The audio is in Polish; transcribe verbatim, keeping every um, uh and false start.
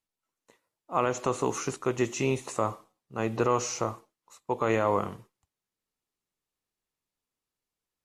"Ależ to są wszystko dzieciństwa, najdroższa!" uspokajałem.